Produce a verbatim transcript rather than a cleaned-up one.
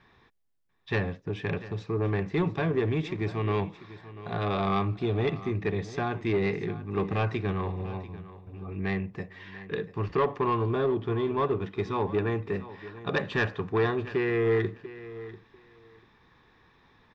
Certo, certo, assolutamente. Io ho un paio di amici che sono eh, ampiamente interessati e lo praticano annualmente. Eh, purtroppo non ho mai avuto né il modo perché so, ovviamente, vabbè, certo, puoi anche